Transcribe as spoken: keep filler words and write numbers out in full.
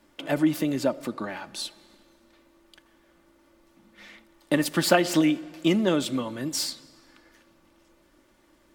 Everything is up for grabs. And it's precisely in those moments